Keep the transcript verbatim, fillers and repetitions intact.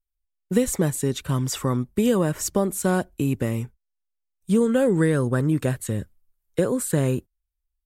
This message comes from B O F sponsor eBay. You'll know real when you get it. It'll say